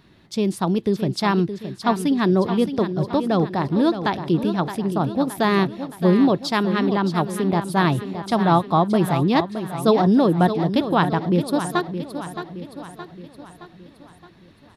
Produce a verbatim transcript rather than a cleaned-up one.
trên sáu mươi tư phần trăm. Học sinh Hà Nội liên tục ở top đầu cả nước tại kỳ thi học sinh giỏi quốc gia với một trăm hai mươi lăm học sinh đạt giải, trong đó có bảy giải nhất. Dấu ấn nổi bật là kết quả đặc biệt xuất sắc